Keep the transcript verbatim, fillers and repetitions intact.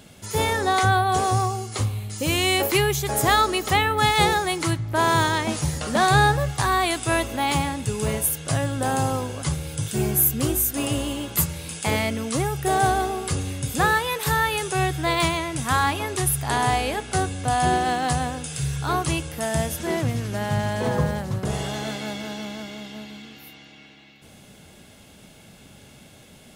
Pillow, if you should tell me farewell and goodbye, lullaby a birdland, whisper low, kiss me sweet, and we'll go flying high in birdland, high in the sky up above, all because we're in love.